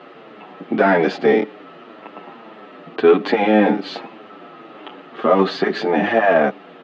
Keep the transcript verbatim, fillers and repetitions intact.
Dynasty. Two tens. Four, six and a half.